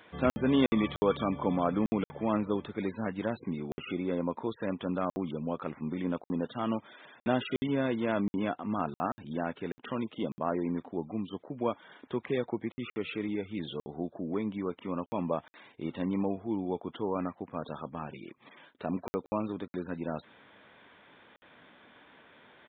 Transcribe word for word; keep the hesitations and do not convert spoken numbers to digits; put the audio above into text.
Tanzania imetoa tamko maalum la kuanza utekelezaji rasmi wa sheria ya makosa ya mtandao ya mwaka elfu mbili na kumi na tano na sheria ya miamala ya kielektroniki ambayo imekuwa gumzo kubwa tokea kupitishwa sheria hizo, huku wengi wakiona kwamba itanyima uhuru wa kutoa na kupata habari. Tamko la kuanza utekelezaji rasmi